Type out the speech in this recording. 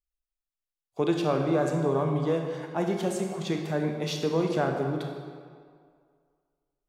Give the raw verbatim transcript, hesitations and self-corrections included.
خود چارلی از این دوران میگه اگه کسی کوچکترین اشتباهی کرده بود